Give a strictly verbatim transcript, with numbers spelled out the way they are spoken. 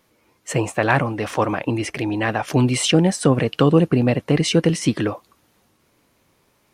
Se instalaron de forma indiscriminada fundiciones sobre todo el primer tercio del siglo.